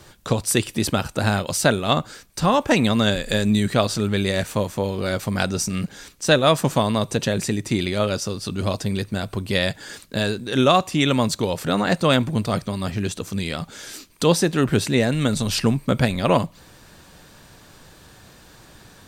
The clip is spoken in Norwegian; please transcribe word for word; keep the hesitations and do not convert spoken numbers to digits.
kortsiktig smerte her og selge, ta pengene Newcastle vil gi for, for, for Maddison, selge for Fofana til Chelsea litt tidligere, så, så du har ting litt mer på G. La Tielemans gå, for han har ett år igjen på kontrakt og han har ikke lyst til å fornye. Da sitter du plutselig igjen med en sånn slump med penger da.